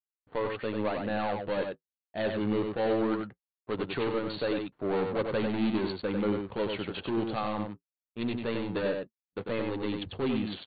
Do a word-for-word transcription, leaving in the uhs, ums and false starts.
first thing right now, but as we move forward, for the children's sake, for what they need as they move closer to school time, anything that the family needs, please